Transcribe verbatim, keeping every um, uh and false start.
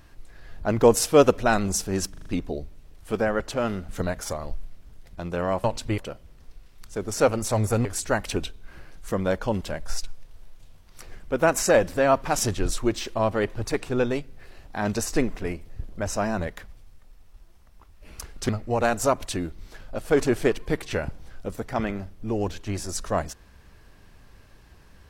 and God's further plans for his people, for their return from exile, and there are not to be after. So the servant songs are extracted from their context. But that said, they are passages which are very particularly and distinctly messianic. To what adds up to a photo-fit picture of the coming Lord Jesus Christ.